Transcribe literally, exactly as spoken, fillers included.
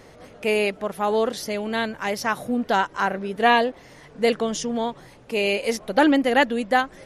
que por favor se unan a esa junta arbitral del consumo que es totalmente gratuita